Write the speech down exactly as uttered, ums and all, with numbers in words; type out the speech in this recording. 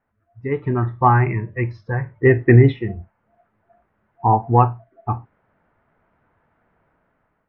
They cannot find an exact definition of what